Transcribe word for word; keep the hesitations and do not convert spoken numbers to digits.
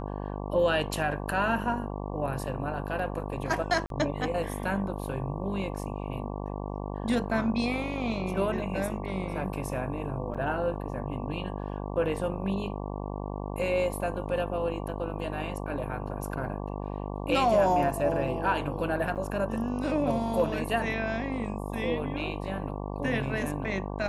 o a echar caja o a hacer mala cara, porque yo para comedia de stand-up soy muy exigente. Yo también. Yo, yo necesito, también. O sea, que sean elaborados, que sean genuinos. Por eso mi eh, stand-upera favorita colombiana es Alejandra Azcárate. Ella no. me hace reír. Ay, no, con Alejandra Azcárate. No, no con ella no. ¿En serio? Con ella no. Con Te ella respeta. No.